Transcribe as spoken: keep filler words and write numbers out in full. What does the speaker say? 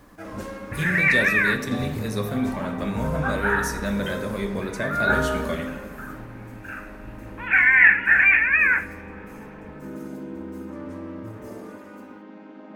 این به جذابیت لیگ اضافه می‌کند و ما هم برای رسیدن به رده‌های بالاتر تلاش می‌کنیم.